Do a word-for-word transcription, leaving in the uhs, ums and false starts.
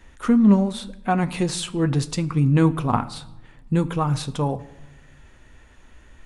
Criminals, anarchists were distinctly no class, no class at all.